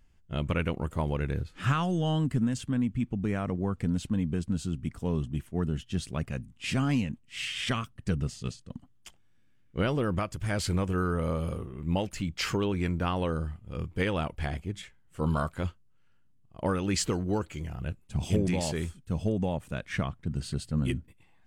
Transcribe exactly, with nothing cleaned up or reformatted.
uh, but I don't recall what it is. How long can this many people be out of work and this many businesses be closed before there's just like a giant shock to the system? Well, they're about to pass another uh, multi-trillion dollar uh, bailout package for America, or at least they're working on it to hold in D C off to hold off that shock to the system. And you,